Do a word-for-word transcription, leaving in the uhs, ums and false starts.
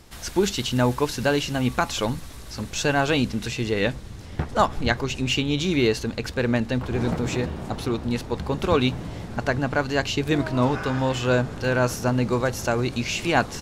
Spójrzcie, ci naukowcy dalej się na mnie patrzą. Są przerażeni tym, co się dzieje. No, jakoś im się nie dziwię. Jestem eksperymentem, który wymknął się absolutnie spod kontroli. A tak naprawdę jak się wymknął, to może teraz zanegować cały ich świat.